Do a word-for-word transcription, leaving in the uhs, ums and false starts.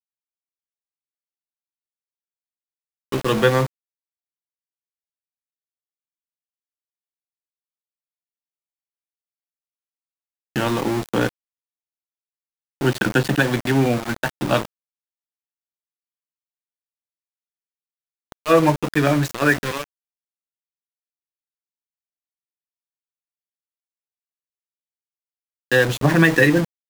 ربنا يلا قول سؤال. انت شكلك بتجيبه من تحت الارض. سؤال منطقي بقى مش سؤال الجغرافيا. مش بحر ميت تقريبا.